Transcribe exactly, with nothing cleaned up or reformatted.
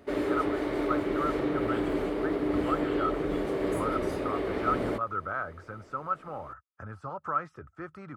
Your mother bags and so much more. And it's all priced at fifty to